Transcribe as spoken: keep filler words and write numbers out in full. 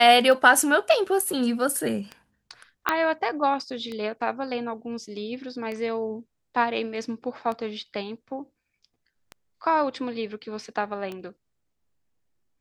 Sério, eu passo meu tempo assim, e você? Ah, eu até gosto de ler. Eu tava lendo alguns livros, mas eu parei mesmo por falta de tempo. Qual é o último livro que você estava lendo?